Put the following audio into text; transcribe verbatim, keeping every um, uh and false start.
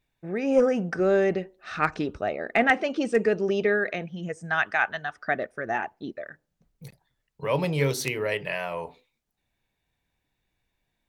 really good hockey player. And I think he's a good leader, and he has not gotten enough credit for that either. Roman Josi right now